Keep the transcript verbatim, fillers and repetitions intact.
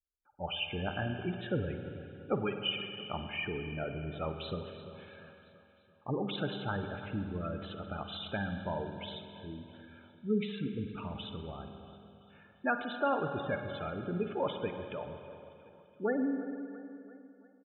Austria and Italy, of which I'm sure you know the results of. I'll also say a few words about Stan Bowles, who recently passed away. Now, to start with this episode, and before I speak with Dom, when